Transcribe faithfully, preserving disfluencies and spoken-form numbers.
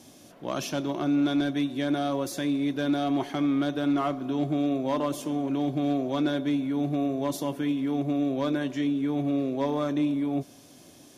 واشهد ان نبينا وسيدنا محمدا عبده ورسوله ونبيه وصفيه ونجيه ووليه